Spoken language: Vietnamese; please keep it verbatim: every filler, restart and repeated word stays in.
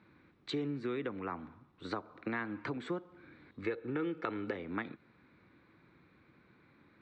trên dưới đồng lòng, dọc ngang thông suốt. Việc nâng tầm đẩy mạnh